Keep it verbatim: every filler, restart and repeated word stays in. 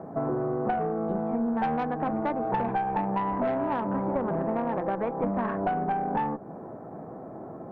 一緒に漫画の貸したりして、たまにはお菓子でも食べながらだべってさ。